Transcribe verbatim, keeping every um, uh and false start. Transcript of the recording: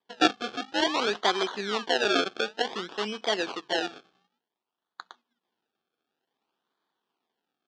Participó en el establecimiento de la Orquesta Sinfónica de Setúbal.